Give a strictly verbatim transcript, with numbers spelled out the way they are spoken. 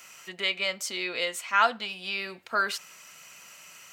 to dig into is, how do you personally